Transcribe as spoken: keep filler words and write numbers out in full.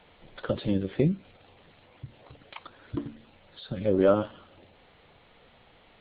Let's continue the theme. So here we are.